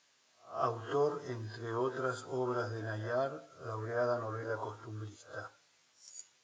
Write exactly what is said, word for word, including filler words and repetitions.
autor, entre otras obras de Nayar, laureada novela costumbrista.